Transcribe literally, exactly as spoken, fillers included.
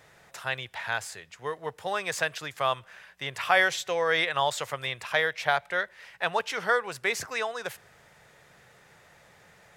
tiny passage. We're, we're pulling essentially from the entire story and also from the entire chapter. And what you heard was basically only the